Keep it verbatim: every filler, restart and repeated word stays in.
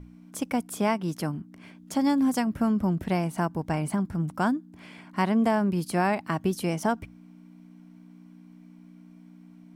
치카치약 이 종, 천연 화장품 봉프레에서 모바일 상품권, 아름다운 비주얼 아비주에서